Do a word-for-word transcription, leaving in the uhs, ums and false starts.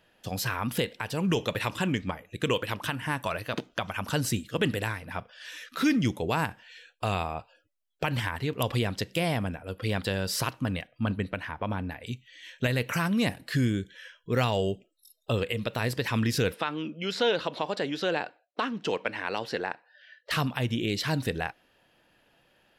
สอง สามเสร็จอาจจะต้องโดดกลับไปทำขั้นหนึ่งใหม่หรือกระโดดไปทำขั้นห้าก่อนแล้วกลับกลับมาทำขั้นสี่ก็เป็นไปได้นะครับขึ้นอยู่กับว่าเอ่อปัญหาที่เราพยายามจะแก้มันอะเราพยายามจะซัดมันเนี่ยมันเป็นปัญหาประมาณไหนหลายๆครั้งเนี่ยคือเราเอ่อ empathize ไปทำ research ฟัง user ทำความเข้าใจ user แล้วตั้งโจทย์ปัญหาเราเสร็จแล้วทำ ideation เสร็จแล้ว